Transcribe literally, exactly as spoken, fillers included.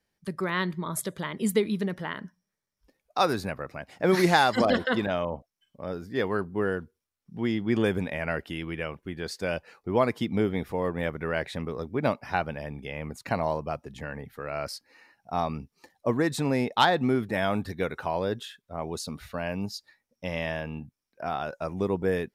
the grand master plan? Is there even a plan? Oh, there's never a plan. I mean, we have like, you know, uh, yeah, we're, we're, we, we live in anarchy. We don't, we just, uh, we want to keep moving forward. We have a direction, but like, we don't have an end game. It's kind of all about the journey for us. Um, originally I had moved down to go to college, uh, with some friends, and, uh, a little bit